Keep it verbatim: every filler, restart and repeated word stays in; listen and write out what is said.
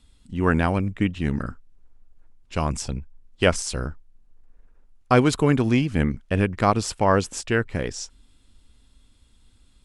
You are now in good humor. Johnson. Yes, sir. I was going to leave him and had got as far as the staircase.